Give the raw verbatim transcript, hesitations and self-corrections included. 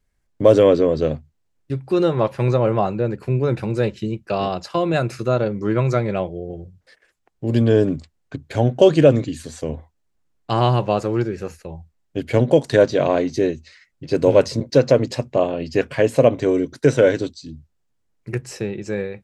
맞아, 맞아, 맞아. 육군은 막 병장 얼마 안 되는데 공군은 병장이 기니까 처음에 한 두 달은 물병장이라고. 우리는 그 병꺽이라는 게 있었어. 아, 맞아. 우리도 있었어. 이 병꺽 돼야지. 아, 이제 이제 너가 응. 진짜 짬이 찼다. 이제 갈 사람 대우를 그때서야 해줬지. 그치. 이제